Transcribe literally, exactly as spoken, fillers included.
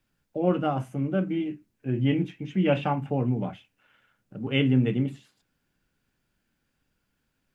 Orada aslında bir e, yeni çıkmış bir yaşam formu var. Bu Elysium dediğimiz